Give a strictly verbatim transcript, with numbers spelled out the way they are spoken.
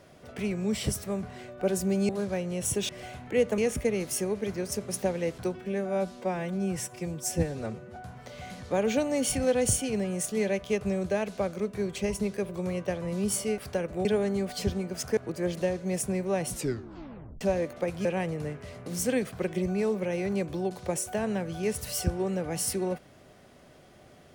преимуществом по разминированной войне с США. При этом ей, скорее всего, придется поставлять топливо по низким ценам. Вооруженные силы России нанесли ракетный удар по группе участников гуманитарной миссии в торговле в Черниговской, утверждают местные власти. Человек погиб, раненый. Взрыв прогремел в районе блокпоста на въезд в село Новоселов.